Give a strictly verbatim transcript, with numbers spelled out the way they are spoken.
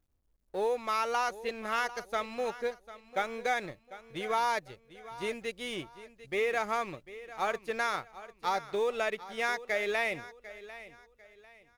ओ माला सिन्हाक सम्मुख कंगन, रिवाज, जिंदगी, बेरहम, अर्चना आ दो लड़कियां कयलनि।